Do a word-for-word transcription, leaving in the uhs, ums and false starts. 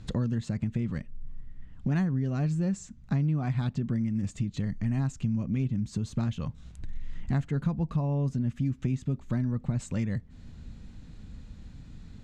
or their second favorite. When I realized this, I knew I had to bring in this teacher and ask him what made him so special. After a couple calls and a few Facebook friend requests later,